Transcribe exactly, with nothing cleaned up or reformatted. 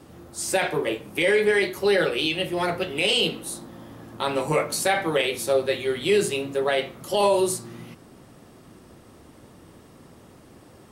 Separate very, very clearly, even if you want to put names on the hook, separate so that you're using the right clothes